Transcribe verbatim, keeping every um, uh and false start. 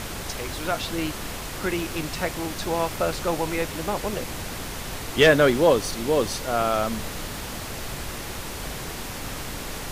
Tiggs was actually pretty integral to our first goal when we opened him up, wasn't it? Yeah, no, he was. He was. Um,